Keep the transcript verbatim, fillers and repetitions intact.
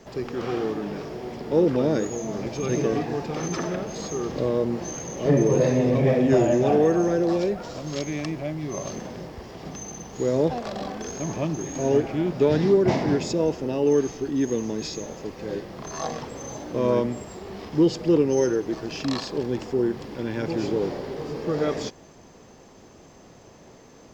Take your whole order now. Oh my. Would you like a little bit more time perhaps? Or? Um, I would. How about you? You want to order right away? I'm ready anytime you are. Well, I'm hungry. Aren't you? Dawn, you order for yourself and I'll order for Eva and myself, okay? Um, we'll split an order because she's only four and a half years old. Perhaps